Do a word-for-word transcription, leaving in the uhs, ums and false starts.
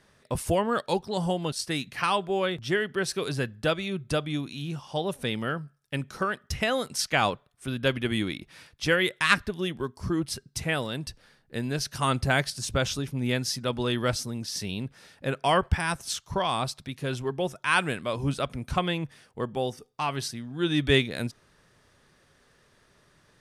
A former Oklahoma State Cowboy, Jerry Briscoe is a W W E Hall of Famer and current talent scout for the W W E. Jerry actively recruits talent in this context, especially from the N C double A wrestling scene, and our paths crossed because we're both adamant about who's up and coming. We're both obviously really big and